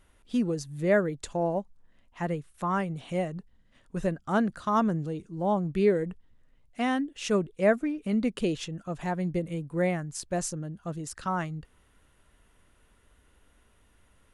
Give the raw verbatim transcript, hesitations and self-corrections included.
He was very tall, had a fine head, with an uncommonly long beard, and showed every indication of having been a grand specimen of his kind.